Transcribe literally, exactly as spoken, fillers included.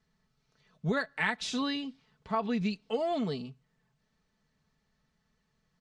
We're actually probably the only